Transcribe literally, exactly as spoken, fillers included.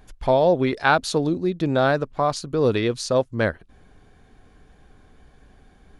Paul, we absolutely deny the possibility of self-merit.